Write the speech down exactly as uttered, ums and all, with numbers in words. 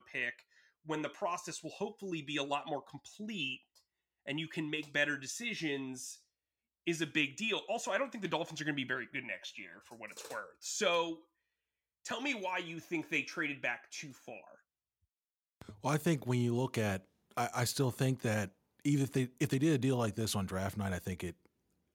pick when the process will hopefully be a lot more complete and you can make better decisions is a big deal. Also, I don't think the Dolphins are going to be very good next year for what it's worth. So tell me why you think they traded back too far. Well, I think when you look at, I, I still think that even if they if they did a deal like this on draft night, I think it